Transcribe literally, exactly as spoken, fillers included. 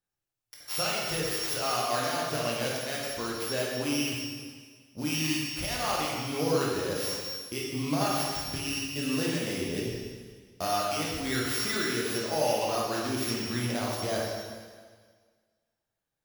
Scientists uh, are now telling us, experts, that we, we cannot ignore this. It must be eliminated uh, if we are serious at all about reducing greenhouse gas